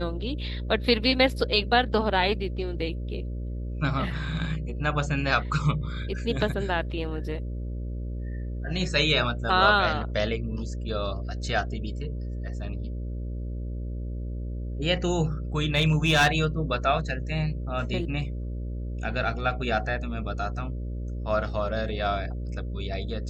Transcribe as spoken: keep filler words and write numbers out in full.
होंगी, बट फिर भी मैं सु- एक बार दोहरा ही देती हूँ देख के। हाँ, इतना पसंद है आपको? इतनी पसंद आती है मुझे। नहीं सही है, मतलब अ, पहले हाँ। पहले मूवीज की अ, अच्छे आते भी थे, ऐसा नहीं है। ये तो कोई नई मूवी आ रही हो तो बताओ, चलते हैं अ, बिल देखने। अगर अगला कोई आता है तो मैं बताता हूँ। और हॉरर या मतलब कोई आई है